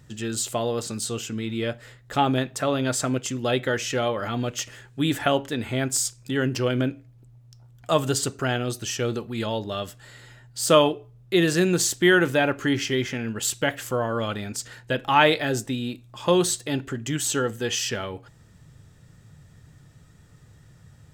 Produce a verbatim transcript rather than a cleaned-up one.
messages, follow us on social media, comment telling us how much you like our show or how much we've helped enhance your enjoyment of The Sopranos, the show that we all love. So it is in the spirit of that appreciation and respect for our audience that I, as the host and producer of this show,